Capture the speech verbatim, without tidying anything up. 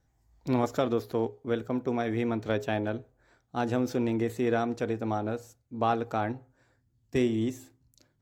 नमस्कार दोस्तों, welcome to my we Mantra channel. आज हम सुनेंगे श्री रामचरितमानस बालकांड तेईस।